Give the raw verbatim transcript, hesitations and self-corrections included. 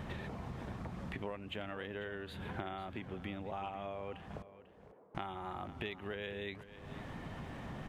people running generators, uh, people being loud, uh, big rigs.